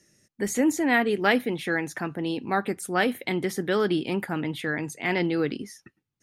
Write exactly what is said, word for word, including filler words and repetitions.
The Cincinnati Life Insurance Company markets life and disability income insurance and annuities.